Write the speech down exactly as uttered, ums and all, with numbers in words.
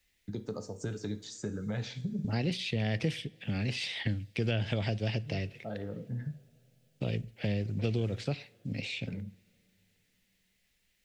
جبت الاسانسير بس ما جبتش السلم، ماشي. معلش هتفرق، معلش. كده واحد واحد تعادل. ايوه. طيب آه، ده دورك صح؟ ماشي.